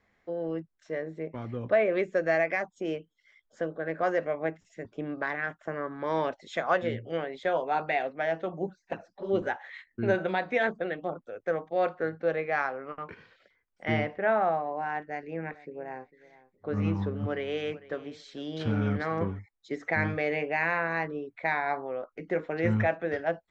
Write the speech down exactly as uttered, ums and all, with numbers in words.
Puccia, sì. Vado. Poi ho visto da ragazzi, sono quelle cose proprio che ti, ti imbarazzano a morte. Cioè, oggi Sì, uno dice, oh, vabbè, ho sbagliato busta, scusa, sì, No, domattina te ne porto, te lo porto il tuo regalo, no? sì. Eh, però, guarda, lì una figura No, così sul no, muretto, vicini, no? certo. Ci Sì, scambia i regali, cavolo, e tiro fuori le certo. scarpe della